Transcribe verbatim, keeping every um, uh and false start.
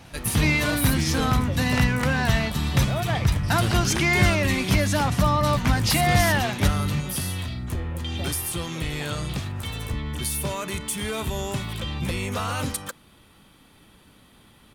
Bis zu mir, bis vor die Tür, wo niemand